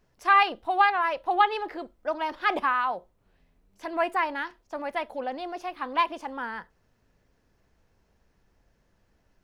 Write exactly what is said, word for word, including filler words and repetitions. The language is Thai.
ใช่เพราะว่าอะไรเพราะว่านี่มันคือโรงแรมห้าดาวฉันไว้ใจนะฉันไว้ใจคุณแล้วนี่ไม่ใช่ครั้งแรกที่ฉันมา